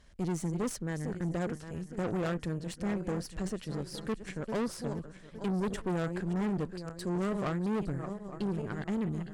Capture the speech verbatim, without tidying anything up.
It is in this manner, undoubtedly, that we are to understand those passages of Scripture also in which we are commanded to love our neighbor, even our enemy.